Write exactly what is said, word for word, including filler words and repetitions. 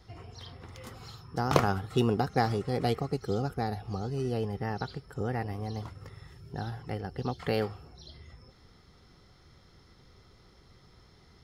Đó là khi mình bắt ra thì cái đây có cái cửa bắt ra nè, mở cái dây này ra bắt cái cửa ra này nha anh em. Đó, đây là cái móc treo.